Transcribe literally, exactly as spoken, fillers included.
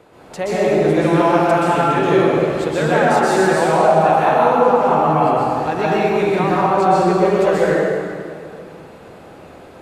take because we don't have time to do. So they're not serious at all about that. I think we can compromise with the military.